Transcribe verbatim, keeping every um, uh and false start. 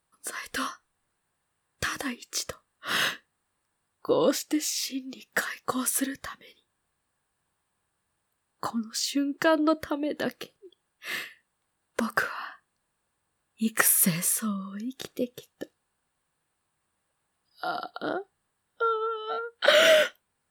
在とただ一度こうして真に開口するために、この瞬間のためだけに僕は幾世相を生きてきた。ああ、ああ、